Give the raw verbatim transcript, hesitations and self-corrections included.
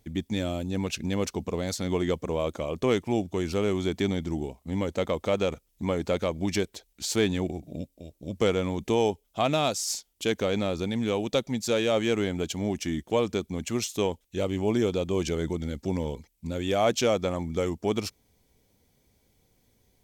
bitnija Njemoč, njemačko prvenstvo nego Liga prvaka, ali to je klub koji žele uzeti jedno i drugo. Imaju takav kadar, imaju takav budžet, sve je u, u, upereno u to, a nas čeka jedna zanimljiva utakmica. Ja vjerujem da ćemo ući kvalitetno, čvrsto. Ja bih volio da dođe ove godine puno navijača, da nam daju podršku.